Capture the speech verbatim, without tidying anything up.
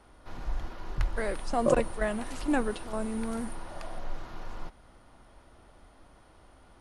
Rip, sounds oh. like Bren. I can never tell anymore.